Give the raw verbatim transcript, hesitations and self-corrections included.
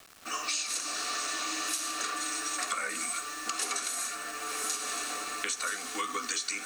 Prime. Está en juego el destino.